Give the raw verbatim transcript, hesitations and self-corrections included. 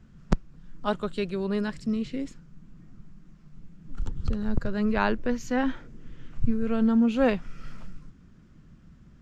Ar kokie gyvūnai naktį neišeis? Čia, kadangi Alpėse jų yra nemažai.